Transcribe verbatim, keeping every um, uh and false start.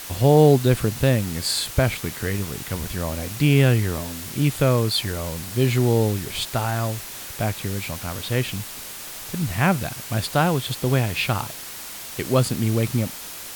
a whole different thing, especially creatively. You come with your own idea, your own ethos, your own visual, your style. Back to your original conversation. Didn't have that. My style was just the way I shot. It wasn't me waking up